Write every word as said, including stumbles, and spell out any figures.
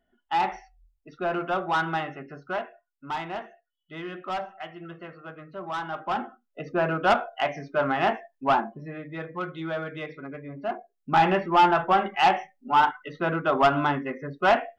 x square root of one minus x square minus derivative cos h inverse x square दिन्छ one upon square root of x square minus one. त्यसैले therefore dy by dx भनेको दिन्छ minus one upon x one square root of one minus x square